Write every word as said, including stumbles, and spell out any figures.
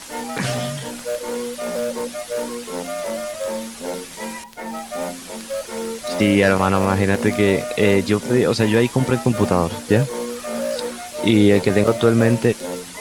Sí, hermano, imagínate que eh, yo pedí, o sea, yo ahí compré el computador, ¿ya? Y el que tengo actualmente